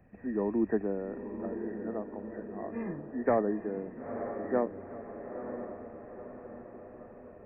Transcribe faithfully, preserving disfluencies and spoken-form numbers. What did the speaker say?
自由路这个呃那种工程啊，遇到了一个比较